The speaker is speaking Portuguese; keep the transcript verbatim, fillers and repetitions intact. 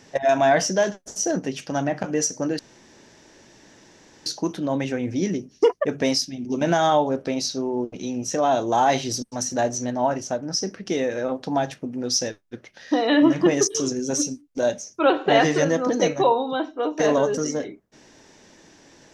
É a maior cidade santa. Tipo, na minha cabeça, quando eu escuto o nome Joinville, eu penso em Blumenau, eu penso em, sei lá, Lages, umas cidades menores, sabe? Não sei porquê, é automático do meu cérebro. Eu nem conheço, às vezes, as cidades. Processos, vivendo e não sei aprendendo, né? como, mas processos. Pelotas é...